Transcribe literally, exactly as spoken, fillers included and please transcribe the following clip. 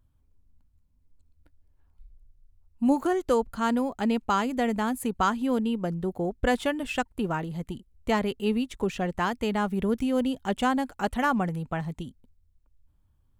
મુઘલ તોપખાનું અને પાયદળના સિપાહીઓની બંદૂકો પ્રચંડ શક્તિવાળી હતી, ત્યારે એવી જ કુશળતા તેના વિરોધીઓની અચાનક અથડામણની પણ હતી.